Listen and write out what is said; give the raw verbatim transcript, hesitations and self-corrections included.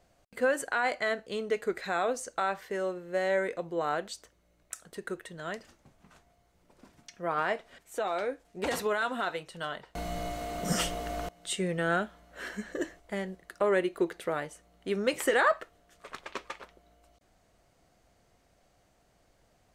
Because I am in the cookhouse, I feel very obliged to cook tonight. Right, so guess what I'm having tonight? Tuna and already cooked rice. You mix it up.